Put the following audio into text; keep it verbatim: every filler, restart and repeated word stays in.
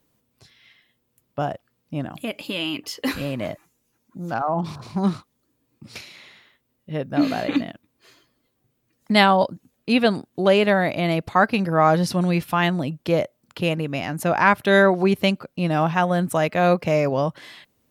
But, you know. It, he ain't. He ain't it. No. No, that ain't it. Now, even later in a parking garage is when we finally get Candyman. So after we think, you know, Helen's like, okay, well,